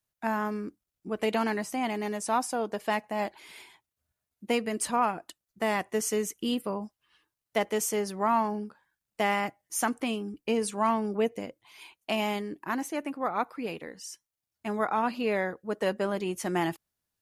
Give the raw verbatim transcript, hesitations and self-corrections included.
um, what they don't understand. And then it's also the fact that they've been taught that this is evil, that this is wrong, that something is wrong with it. And honestly, I think we're all creators, and we're all here with the ability to manifest.